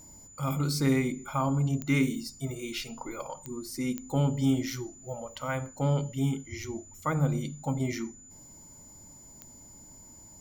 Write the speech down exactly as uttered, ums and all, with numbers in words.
How to say how many days in Haitian Creole? You will say combien jours. One more time, combien jours. Finally, combien jours?